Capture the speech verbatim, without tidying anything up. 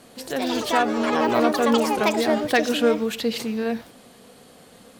Myślę, że chciałabym no, na pewno zdrowia, tak, żeby był szczęśliwy.